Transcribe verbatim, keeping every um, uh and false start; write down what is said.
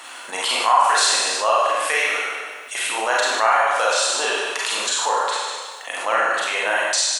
And the king offers him his love and favor if he will let him ride with us to live at the king's court and learn to be a knight.